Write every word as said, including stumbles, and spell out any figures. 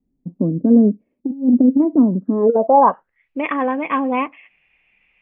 ฝนก็เลยเรียนไปแค่สองครั้งแล้วก็แบบไม่เอาแล้วไม่เอาแล้ว